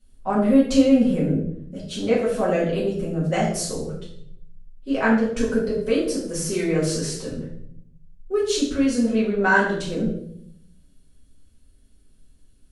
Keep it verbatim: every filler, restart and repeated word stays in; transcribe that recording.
On her telling him that she never followed anything of that sort, he undertook a defense of the serial system, which she presently reminded him